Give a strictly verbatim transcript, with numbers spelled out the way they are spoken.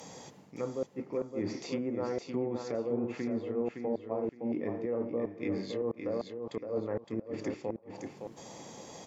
Number sequence is T nine two seven three zero four five E and date of birth is zero seven October nineteen fifty-four.